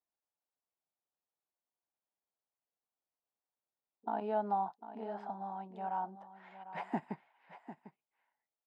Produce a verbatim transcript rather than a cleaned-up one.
No, io no, io sono ignorante.